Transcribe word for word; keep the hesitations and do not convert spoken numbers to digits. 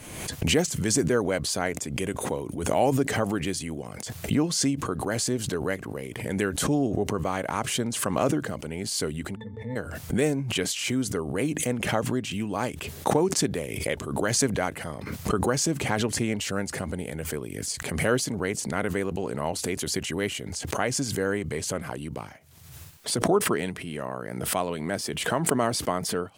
Just visit their website to get a quote with all the coverages you want. You'll see Progressive's direct rate, and their tool will provide options from other companies so you can compare. Then just choose the rate and coverage you like. Quote today at Progressive dot com. Progressive Casualty Insurance Company and Affiliates. Comparison rates not available in all states or situations. Prices vary based on how you buy. Support for N P R and the following message come from our sponsor,